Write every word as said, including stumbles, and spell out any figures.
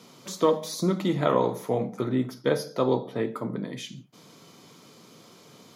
Shortstop Snooky Harrell formed the league's best double-play combination.